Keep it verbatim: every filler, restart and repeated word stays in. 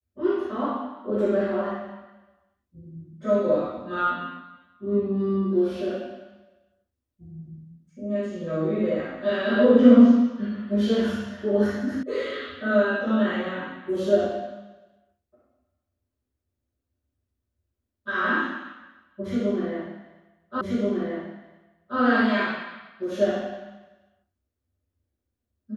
嗯，好，我准备好了。中国吗？嗯，不是，嗯，听着挺犹豫的呀。呃，欧洲，不是，我呃，东南亚不是，啊，不是东南亚，不是东南亚，澳大利亚不是，